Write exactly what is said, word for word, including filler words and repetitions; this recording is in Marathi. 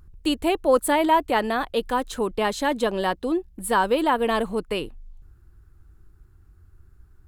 तिथे पोचायला त्यांना एका छोट्याशा जंगलातून जावे लागणार होते.